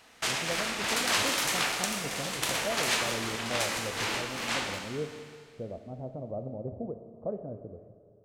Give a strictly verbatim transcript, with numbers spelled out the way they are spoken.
رفیقانی که خیلی خوب همین نشانه افتخاره برای ما و پسرمون اینا برای ثروتمند هستن و وضع مالی خوبه، کارش نداشته باشیم.